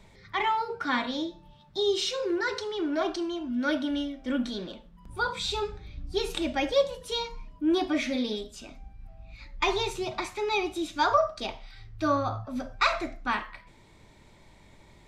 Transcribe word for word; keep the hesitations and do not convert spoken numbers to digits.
араукарией и еще многими-многими-многими другими. В общем, если поедете, не пожалеете. А если остановитесь в Алупке, то в этот парк